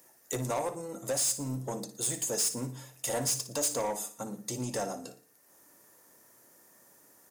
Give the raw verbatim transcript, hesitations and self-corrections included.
Im Norden, Westen und Südwesten grenzt das Dorf an die Niederlande.